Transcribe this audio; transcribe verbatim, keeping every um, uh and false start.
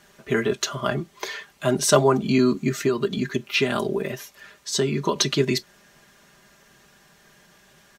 a period of time, and someone you, you feel that you could gel with. So you've got to give these